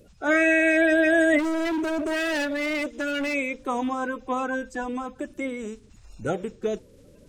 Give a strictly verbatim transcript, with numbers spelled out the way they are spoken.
हिंद देवी तणी कमर पर चमकती धड़कत